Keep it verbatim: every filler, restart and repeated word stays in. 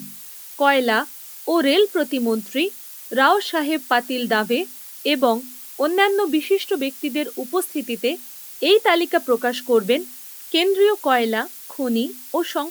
কয়লা ও রেল প্রতিমন্ত্রী রাও সাহেব পাতিল দাভে এবং অন্যান্য বিশিষ্ট ব্যক্তিদের উপস্থিতিতে এই তালিকা প্রকাশ করবেন কেন্দ্রীয় কয়লা, খনি ও